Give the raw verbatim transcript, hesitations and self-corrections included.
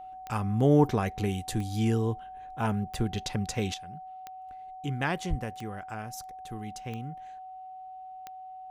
are more likely to yield um, to the temptation. Imagine that you are asked to retain